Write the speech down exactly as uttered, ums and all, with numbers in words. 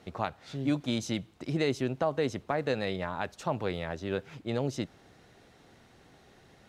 一款，尤其是迄个时阵到底是拜登的赢啊，川普赢的时阵，因拢是。